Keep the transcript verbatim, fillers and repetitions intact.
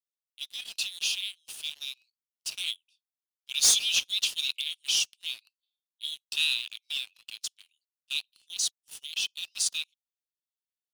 You go into your shower feeling tired, but as soon as you reach for the Irish Spring, your day immediately gets better. That crisp, fresh, unmistakable